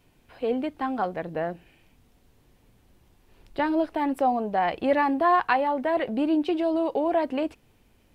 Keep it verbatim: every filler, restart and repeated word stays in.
элди таң калтырды. Жаңылыктардын соңунда Иранда аялдар биринчи жолу оор атлетика